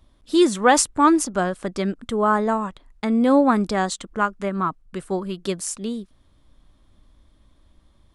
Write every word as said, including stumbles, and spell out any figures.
He is responsible for them to our Lord, and no one dares to pluck them up before he gives leave.